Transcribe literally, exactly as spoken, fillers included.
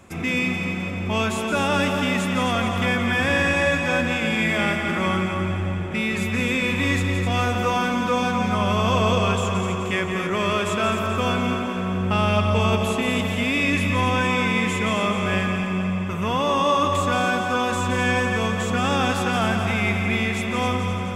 Ως τάχιστον και μέγαν ιατρών της δίνης οδόν των νόσου και προς αυτόν από ψυχής βοήσομεν. Δόξα τω σε δοξάσαν τη Χριστό